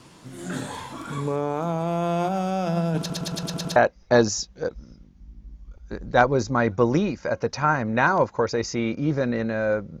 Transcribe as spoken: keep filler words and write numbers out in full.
As uh, that was my belief at the time. Now, of course, I see even in a